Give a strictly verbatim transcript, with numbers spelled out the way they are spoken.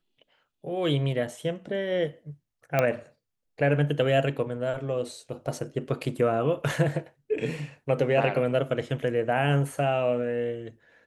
Uy, mira, siempre, a ver, claramente te voy a recomendar los, los pasatiempos que yo hago. No te voy a Claro. recomendar, por ejemplo, de danza o de,